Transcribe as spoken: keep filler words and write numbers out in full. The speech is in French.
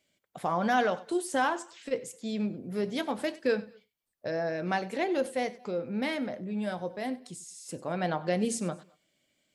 Enfin, on a alors tout ça, ce qui, fait, ce qui veut dire en fait que euh, malgré le fait que même l'Union européenne, qui c'est quand même un organisme